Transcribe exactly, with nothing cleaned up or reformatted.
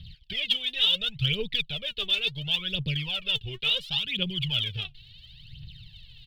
તે જોઈને આનંદ થયો કે તમે તમારા ગુમાવેલા પરિવારના ફોટા સારી રમૂજમાં લીધા.